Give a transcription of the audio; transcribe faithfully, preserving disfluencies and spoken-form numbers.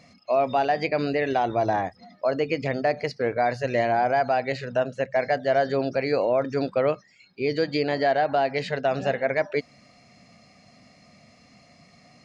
और बालाजी का मंदिर लाल वाला है। और देखिए झंडा किस प्रकार से लहरा रहा है बागेश्वर धाम सरकार का। जरा जूम करिए और जूम करो, ये जो जीना जा रहा है बागेश्वर धाम सरकार का।